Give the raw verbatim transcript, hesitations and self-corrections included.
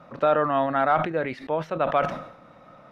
portarono a una rapida risposta da parte